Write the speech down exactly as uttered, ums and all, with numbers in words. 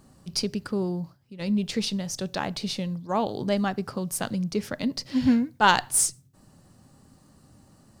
typical, you know, nutritionist or dietitian role. They might be called something different, mm-hmm. but